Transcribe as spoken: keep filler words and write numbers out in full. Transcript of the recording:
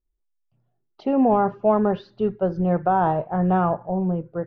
Two more former stupas nearby are now only brick